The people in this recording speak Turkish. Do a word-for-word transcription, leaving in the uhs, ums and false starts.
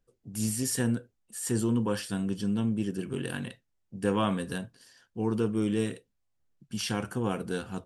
dizi sen sezonu başlangıcından biridir böyle yani devam eden. Orada böyle bir şarkı vardı.